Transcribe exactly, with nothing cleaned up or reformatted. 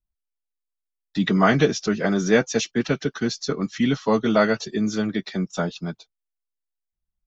Die Gemeinde ist durch eine sehr zersplitterte Küste und viele vorgelagerte Inseln gekennzeichnet.